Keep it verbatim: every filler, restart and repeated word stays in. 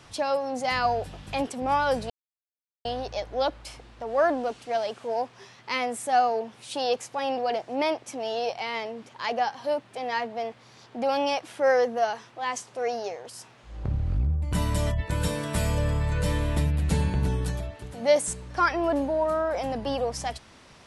chose out entomology. It looked, the word looked really cool, and so she explained what it meant to me, and I got hooked, and I've been doing it for the last three years. This cottonwood borer in the beetle section.